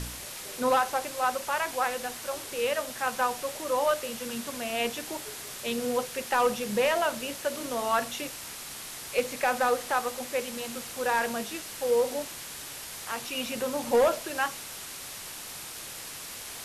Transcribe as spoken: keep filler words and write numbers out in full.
No lado, só que do lado paraguaio da fronteira, um casal procurou atendimento médico em um hospital de Bela Vista do Norte. Esse casal estava com ferimentos por arma de fogo, atingido no rosto e nas